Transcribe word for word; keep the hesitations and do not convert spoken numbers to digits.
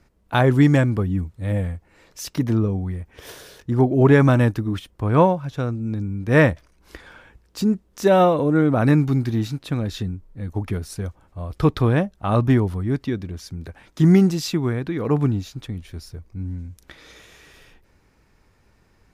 I Remember You. 예, 스키드 로우의 이 곡 오랜만에 듣고 싶어요 하셨는데 진짜 오늘 많은 분들이 신청하신 곡이었어요. 어, 토토의 I'll Be Over You 띄워드렸습니다. 김민지 씨 외에도 여러분이 신청해 주셨어요. 음.